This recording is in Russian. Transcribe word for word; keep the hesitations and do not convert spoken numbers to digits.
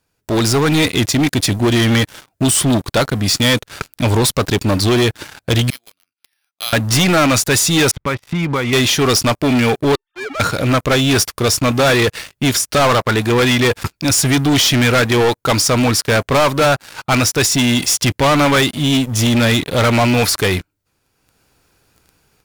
пользования этими категориями услуг. Так объясняет в Роспотребнадзоре региона. Дина, Анастасия, спасибо. Я еще раз напомню о на проезд в Краснодаре и в Ставрополе говорили с ведущими радио «Комсомольская правда» Анастасией Степановой и Диной Романовской.